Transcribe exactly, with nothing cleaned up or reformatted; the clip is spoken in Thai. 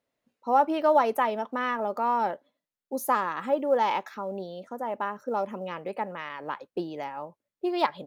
เพราะว่าพี่ก็ไว้ใจมาก ๆ แล้วก็อุตส่าห์ให้ดูแลแอ็กเคานต์นี้ เข้าใจเปล่า? คือเราทำงานด้วยกันมาหลายปีแล้ว พี่ก็อยากเห็น